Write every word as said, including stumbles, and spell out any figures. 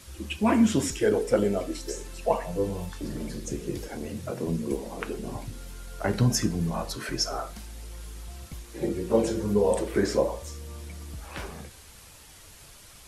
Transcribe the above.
Why are you so scared of telling her these things? Why? I don't know. Take it. I mean, I don't know. I don't know. I don't even know how to face her. You don't even know how to face her.